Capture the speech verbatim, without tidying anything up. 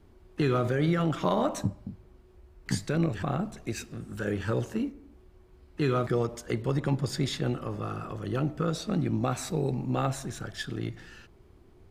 You got a very young heart. External heart is very healthy. You have got a body composition of a, of a young person. Your muscle mass is actually